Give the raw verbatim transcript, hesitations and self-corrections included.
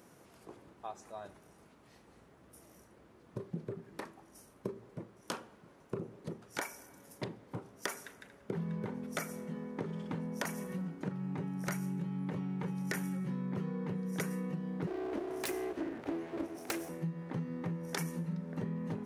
Passt rein.